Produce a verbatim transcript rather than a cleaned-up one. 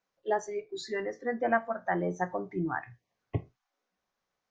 Las ejecuciones frente a la fortaleza continuaron.